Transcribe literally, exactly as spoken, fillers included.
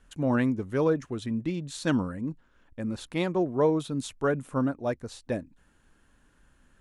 This morning the village was indeed simmering, and the scandal rose and spread from it like a stench.